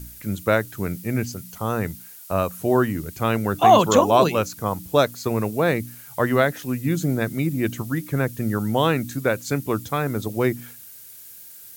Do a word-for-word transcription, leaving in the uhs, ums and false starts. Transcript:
back to an innocent time uh, for you, a time where things oh, were totally. a lot less complex. So in a way, are you actually using that media to reconnect in your mind to that simpler time as a way